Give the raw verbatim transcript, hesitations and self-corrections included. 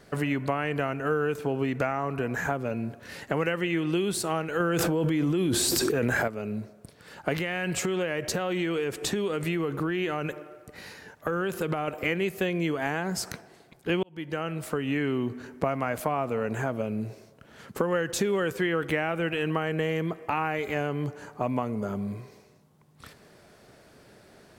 Whatever you bind on earth will be bound in heaven, and whatever you loose on earth will be loosed in heaven. Again, truly I tell you, if two of you agree on earth about anything you ask, it will be done for you by my Father in heaven. For where two or three are gathered in my name, I am among them.